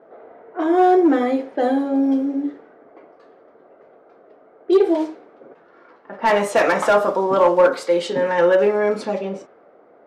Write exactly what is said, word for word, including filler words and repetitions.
on my phone. Beautiful. I've kind of set myself up a little workstation in my living room so I can